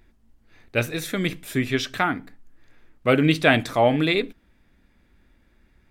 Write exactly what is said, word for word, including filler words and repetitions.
Das ist für mich psychisch krank, weil du nicht deinen Traum lebst,